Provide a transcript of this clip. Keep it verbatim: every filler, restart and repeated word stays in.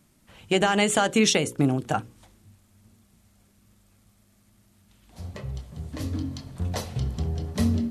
jedanaest sati i šest minuta.